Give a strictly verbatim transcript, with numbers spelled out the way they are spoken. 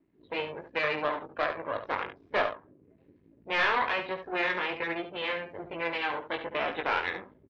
saying this very well with garden gloves on. So now I just wear my dirty hands and fingernails like a badge of honor.